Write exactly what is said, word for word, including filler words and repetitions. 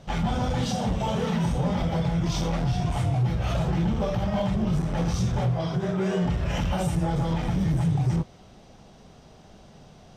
Assim,